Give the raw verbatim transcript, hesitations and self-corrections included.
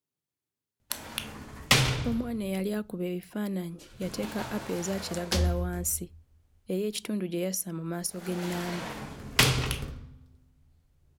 Omwana eyali akuba ebifaananyi yateeka apo eza kiragala wansi ey'ekitundu gye yassa mu maaso g'ennamba.